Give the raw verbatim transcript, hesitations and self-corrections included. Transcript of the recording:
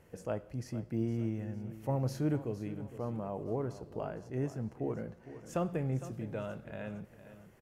It's like P C B and pharmaceuticals even from our water supplies. It is important. Something needs to be done, and